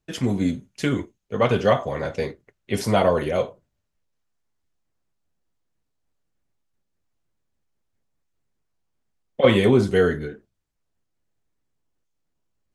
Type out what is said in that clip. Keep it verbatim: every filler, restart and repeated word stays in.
Stitch movie too. They're about to drop one, I think, if it's not already out. Oh yeah, it was very good.